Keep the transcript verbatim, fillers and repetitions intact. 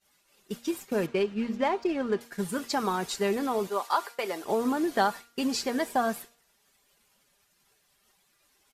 İkizköy'de yüzlerce yıllık kızılçam ağaçlarının olduğu Akbelen Ormanı da genişleme sahası